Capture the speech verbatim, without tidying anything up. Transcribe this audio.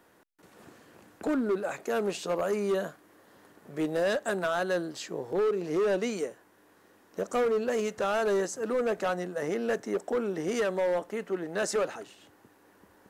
كل الأحكام الشرعية بناء على الشهور الهلالية، لقول الله تعالى: يسألونك عن الأهلة قل هي مواقيت للناس والحج.